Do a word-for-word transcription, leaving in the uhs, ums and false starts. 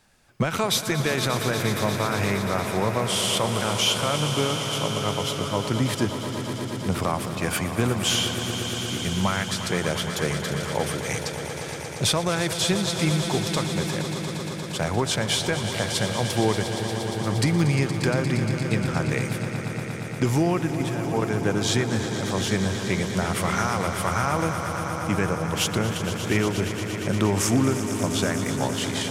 Mijn gast in deze aflevering van Waarheen Waarvoor was Sandra Schuilenburg. Sandra was de grote liefde. Een vrouw van Jeffrey Willems, die in maart tweeduizend tweeëntwintig overleed. En Sandra heeft sindsdien contact met hem. Zij hoort zijn stem, krijgt zijn antwoorden en op die manier duiding in haar leven. De woorden die zij hoorde werden zinnen en van zinnen ging het naar verhalen. Verhalen die werden ondersteund met beelden en doorvoelen van zijn emoties.